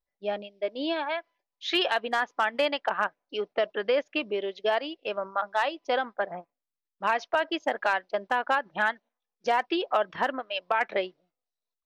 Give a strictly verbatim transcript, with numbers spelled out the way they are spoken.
यह निंदनीय है। श्री अविनाश पांडे ने कहा कि उत्तर प्रदेश की बेरोजगारी एवं महंगाई चरम पर है। भाजपा की सरकार जनता का ध्यान जाति और धर्म में बांट रही है।